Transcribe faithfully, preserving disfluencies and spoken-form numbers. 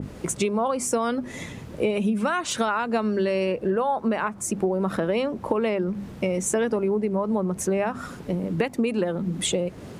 ג'ים מוריסון היווה השראה גם ללא מעט סיפורים אחרים, כולל סרט הוליוודי מאוד מאוד מצליח, בית מידלר, ש...